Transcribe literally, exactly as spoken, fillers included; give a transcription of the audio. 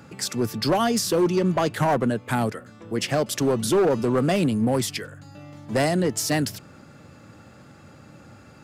mixed with dry sodium bicarbonate powder, which helps to absorb the remaining moisture. Then it's sent through